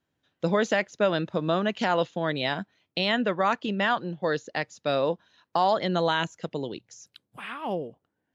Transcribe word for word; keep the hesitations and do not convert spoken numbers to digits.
the Horse Expo in Pomona, California, and the Rocky Mountain Horse Expo, all in the last couple of weeks. Wow.